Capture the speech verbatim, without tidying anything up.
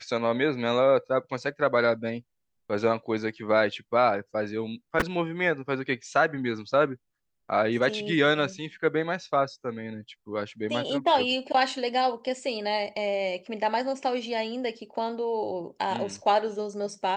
profissional mesmo, ela tra- consegue trabalhar bem, fazer uma coisa que vai, tipo, ah, fazer um, faz um movimento, faz o quê? Que sabe mesmo, sabe? Aí vai te Sim, guiando sim. assim, fica bem mais fácil também, né? Tipo, eu acho bem mais Sim, então, tranquilo. e o que eu acho legal, que assim, né, é, que me dá mais nostalgia ainda, que quando a- os Hum, quadros dos meus pais